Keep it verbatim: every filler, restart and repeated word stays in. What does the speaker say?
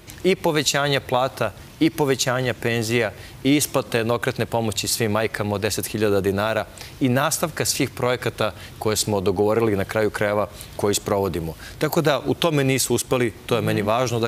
i povećanja plata, i povećanja penzija, i isplate jednokratne pomoći svim majkama od deset hiljada dinara i nastavka svih projekata koje smo dogovorili na kraju krajeva koji sprovodimo. Tako da u tome nisu uspeli, to je meni važno.